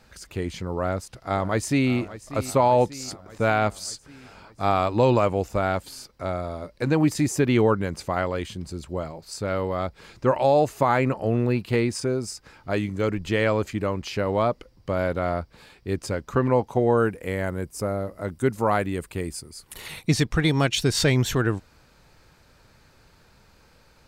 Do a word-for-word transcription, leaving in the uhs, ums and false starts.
intoxication arrest. Um, I see uh, I see, assaults, I see, thefts, uh, uh, low-level thefts, uh, and then we see city ordinance violations as well. So uh, they're all fine-only cases. Uh, you can go to jail if you don't show up, but uh, it's a criminal court, and it's a, a good variety of cases. Is it pretty much the same sort of